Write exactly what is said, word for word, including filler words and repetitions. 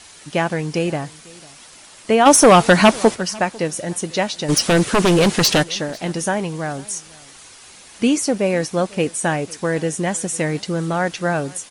gathering data. They also offer helpful perspectives and suggestions for improving infrastructure and designing roads. These surveyors locate sites where it is necessary to enlarge roads,